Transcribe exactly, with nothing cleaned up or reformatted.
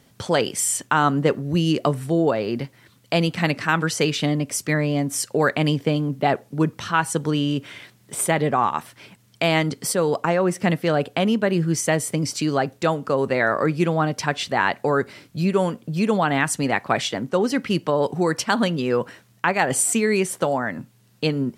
place, um, that we avoid any kind of conversation, experience, or anything that would possibly set it off. And so I always kind of feel like anybody who says things to you like, don't go there, or you don't want to touch that, or you don't you don't want to ask me that question. Those are people who are telling you, I got a serious thorn in